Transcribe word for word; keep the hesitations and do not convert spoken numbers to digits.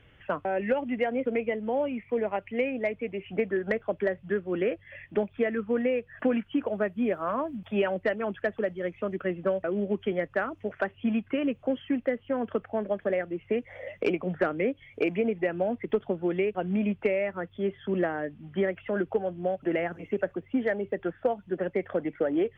Euh, lors du dernier sommet également, il faut le rappeler, il a été décidé de mettre en place deux volets. Donc il y a le volet politique, on va dire, hein, qui est entamé en tout cas sous la direction du président Uhuru Kenyatta pour faciliter les consultations à entreprendre entre la R D C et les groupes armés. Et bien évidemment, cet autre volet militaire qui est sous la direction, le commandement de la R D C, parce que si jamais cette force devrait être déployée,